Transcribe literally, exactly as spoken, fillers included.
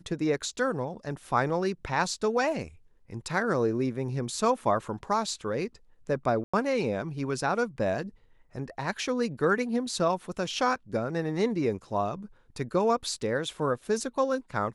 to the external and finally passed away, entirely leaving him so far from prostrate that by one a m he was out of bed and actually girding himself with a shotgun and an Indian club to go upstairs for a physical encounter